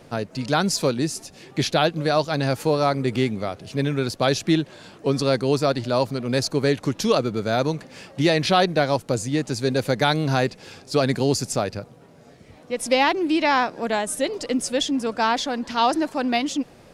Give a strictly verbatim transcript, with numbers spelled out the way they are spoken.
die glanzvoll ist, gestalten wir auch eine hervorragende Gegenwart. Ich nenne nur das Beispiel unserer großartig laufenden UNESCO-Weltkulturerbe-Bewerbung, die ja entscheidend darauf basiert, dass wir in der Vergangenheit so eine große Zeit hatten. Jetzt werden wieder oder sind inzwischen sogar schon Tausende von Menschen